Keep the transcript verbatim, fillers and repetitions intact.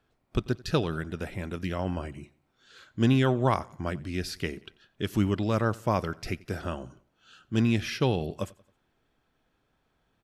Put the tiller into the hand of the Almighty. Many a rock might be escaped if we would let our Father take the helm. Many a shoal of